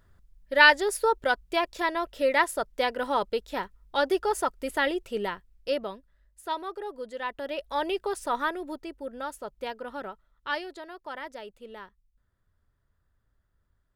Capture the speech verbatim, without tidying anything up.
ରାଜସ୍ୱ ପ୍ରତ୍ୟାଖ୍ୟାନ ଖେଡ଼ା ସତ୍ୟାଗ୍ରହ ଅପେକ୍ଷା ଅଧିକ ଶକ୍ତିଶାଳୀ ଥିଲା ଏବଂ ସମଗ୍ର ଗୁଜରାଟରେ ଅନେକ ସହାନୁଭୂତିପୂର୍ଣ୍ଣ ସତ୍ୟାଗ୍ରହର ଆୟୋଜନ କରାଯାଇଥିଲା ।